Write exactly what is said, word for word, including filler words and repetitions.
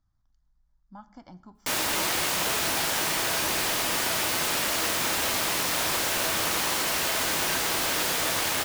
Market and cook food.